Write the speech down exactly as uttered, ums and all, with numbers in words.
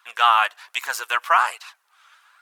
God because of their pride.